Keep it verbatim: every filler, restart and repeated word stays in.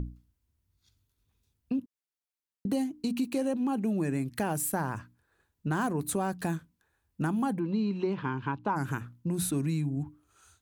Nkwugide ikikere mmadụ nwere nke asaa na-arụtụ aka na mmadụ niile ha nhatanha n'usoro iwu.